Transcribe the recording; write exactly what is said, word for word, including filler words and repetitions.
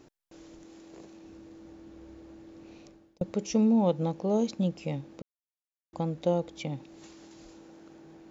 так почему одноклассники подписаны вконтакте